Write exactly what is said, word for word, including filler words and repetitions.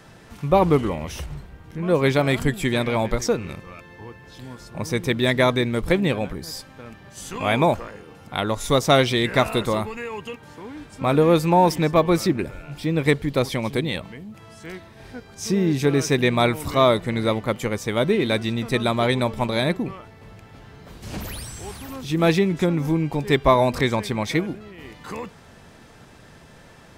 Barbe Blanche, je n'aurais jamais cru que tu viendrais en personne. On s'était bien gardé de me prévenir en plus. Vraiment? Alors sois sage et écarte-toi. Malheureusement, ce n'est pas possible. J'ai une réputation à tenir. Si je laissais les malfrats que nous avons capturés s'évader, la dignité de la marine en prendrait un coup. J'imagine que vous ne comptez pas rentrer gentiment chez vous.